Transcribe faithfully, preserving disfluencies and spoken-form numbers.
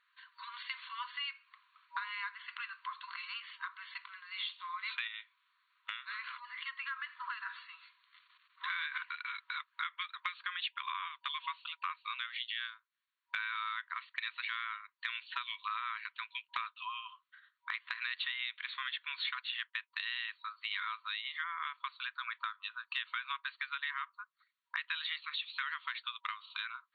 como se fosse é, a disciplina de português, a disciplina de história. Sim. Uhum. É, coisa que antigamente não era assim. É, é, é, é basicamente pela, pela facilitação, né? Hoje em dia é, as crianças já têm um celular, já têm um computador, a internet aí, principalmente com os chats G P T, essas I As aí, já facilita muito a vida, porque faz uma pesquisa ali rápida, a inteligência artificial já faz tudo pra você, né?